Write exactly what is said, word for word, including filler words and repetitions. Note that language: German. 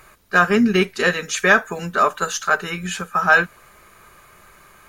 Darin legt er den Schwerpunkt auf das strategische Verhalten.